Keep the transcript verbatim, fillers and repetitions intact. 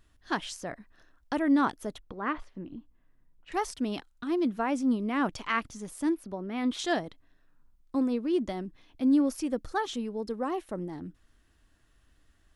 Hush, sir. Utter not such blasphemy. Trust me, I am advising you now to act as a sensible man should. Only read them, and you will see the pleasure you will derive from them.